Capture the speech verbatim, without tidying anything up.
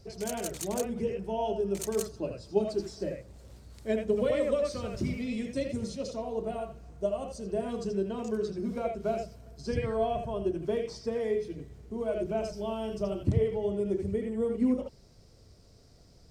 This matters. Why do we get involved in the first place? What's at stake? And the way it looks on T V, you'd think it was just all about the ups and downs and the numbers and who got the best zinger off on the debate stage and who had the best lines on cable and in the committee room. You would